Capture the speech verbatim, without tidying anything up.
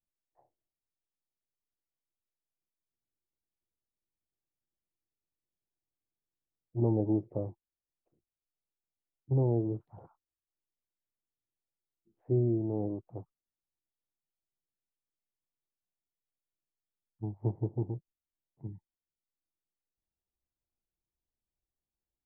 No me gusta, no me gusta. Sí, no me gusta.